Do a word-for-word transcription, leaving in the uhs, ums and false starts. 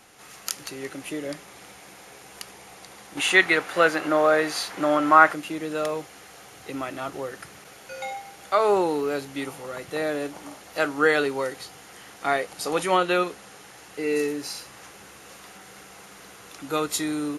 to your computer. You should get a pleasant noise. Knowing my computer though, it might not work. Oh, that's beautiful right there. That, that rarely works. Alright, so what you want to do is go to